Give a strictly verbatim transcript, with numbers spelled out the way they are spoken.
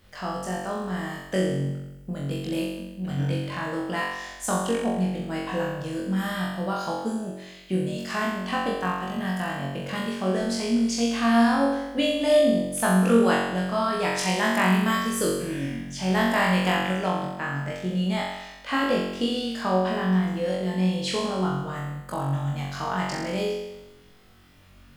เขาจะต้องมาตื่นเหมือนเด็กเล็กเหมือนเด็กทารกและ สองจุดหก เนี่ยเป็นวัยพลังเยอะมากเพราะว่าเขาเพิ่งอยู่ในขั้นถ้าเป็นตามพัฒนาการเนี่ยเป็นขั้นที่เขาเริ่มใช้มือใช้เท้าวิ่งเล่นสำรวจแล้วก็อยากใช้ร่างกายให้มากที่สุดใช้ร่างกายในการทดลองต่างๆแต่ทีนี้เนี่ยถ้าเด็กที่เขาพลังงานเยอะแล้วในช่วงระหว่างวันก่อนนอนเนี่ยเขาอาจจะไม่ได้